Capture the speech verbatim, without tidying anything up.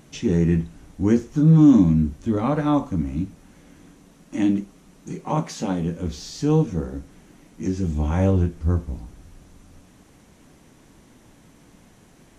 associated with the moon throughout alchemy, and the oxide of silver is a violet purple.